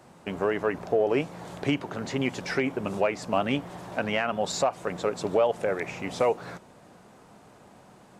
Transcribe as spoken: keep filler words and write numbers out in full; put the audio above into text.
Very, very poorly. People continue to treat them and waste money, and the animal's suffering, so it's a welfare issue. So